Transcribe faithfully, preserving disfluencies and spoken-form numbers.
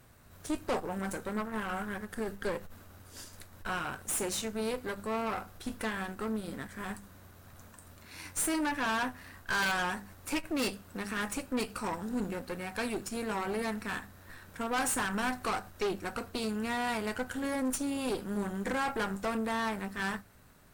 ที่ตกลงมาจากต้นมะพร้าวนะคะก็คือเกิดเสียชีวิตแล้วก็พิการก็มีนะคะซึ่งนะคะเทคนิคนะคะเทคนิคของหุ่นยนต์ตัวนี้ก็อยู่ที่ล้อเลื่อนค่ะเพราะว่าสามารถเกาะติดแล้วก็ปีนง่ายแล้วก็เคลื่อนที่หมุนรอบลำต้นได้นะคะ